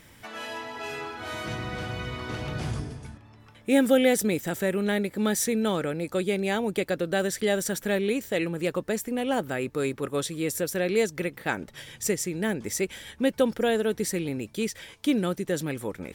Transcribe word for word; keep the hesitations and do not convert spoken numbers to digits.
Οι εμβολιασμοί θα φέρουν άνοιγμα συνόρων. Η οικογένειά μου και εκατοντάδες χιλιάδες Αυστραλοί θέλουμε διακοπές στην Ελλάδα, είπε ο Υπουργός Υγείας της Αυστραλίας Greg Hunt σε συνάντηση με τον πρόεδρο της ελληνικής κοινότητας Μελβούρνης.